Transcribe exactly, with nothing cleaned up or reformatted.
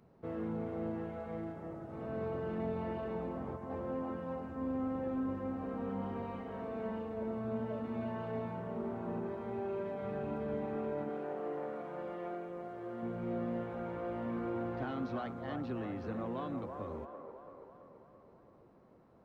Towns like Angeles and Olongapo